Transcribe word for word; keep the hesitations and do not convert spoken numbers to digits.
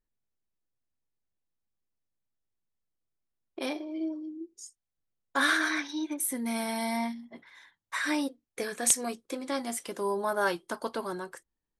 えー、ああ、いいですね。タイって私も行ってみたいんですけど、まだ行ったことがなく